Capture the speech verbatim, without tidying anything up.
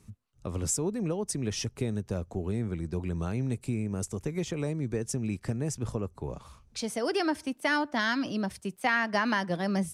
אבל הסעודים לא רוצים לשכן את העקורים ולדאוג למים נקיים, האסטרטגיה שלהם היא בעצם להיכנס בכל הכוח. כשסעודיה מפציצה אותם, היא מפציצה גם מאגרי